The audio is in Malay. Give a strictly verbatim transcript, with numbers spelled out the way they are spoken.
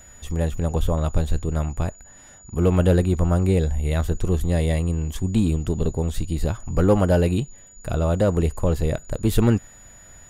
sembilan sembilan kosong lapan satu enam empat. Belum ada lagi pemanggil yang seterusnya yang ingin sudi untuk berkongsi kisah. Belum ada lagi. Kalau ada boleh call saya. Tapi sementara